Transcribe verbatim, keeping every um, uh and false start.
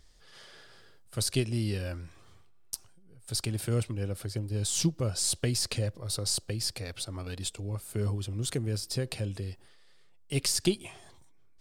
forskellige, øh, forskellige førerhusmodeller, for eksempel det her Super Space Cab og så Space Cab, som har været de store førerhuse. Men nu skal vi altså til at kalde det X G.